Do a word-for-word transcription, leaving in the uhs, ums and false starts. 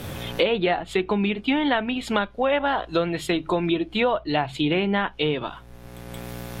Ella se convirtió en la misma cueva donde se convirtió la sirena Eva.